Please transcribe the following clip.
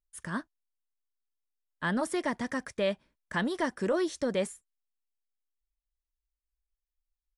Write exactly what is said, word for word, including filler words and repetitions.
すか？あの背が高くて髪が黒い人です。